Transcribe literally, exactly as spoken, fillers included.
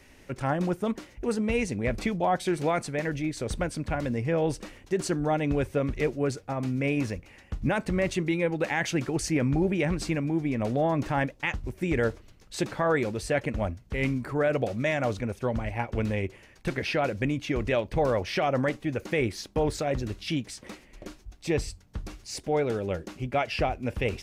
time with them. It was amazing. We have two boxers, lots of energy, so spent some time in the hills, did some running with them. It was amazing. Not to mention being able to actually go see a movie. I haven't seen a movie in a long time at the theater. Sicario, the second one. Incredible. Man, I was going to throw my hat when they took a shot at Benicio del Toro, shot him right through the face, both sides of the cheeks. Just, spoiler alert, he got shot in the face.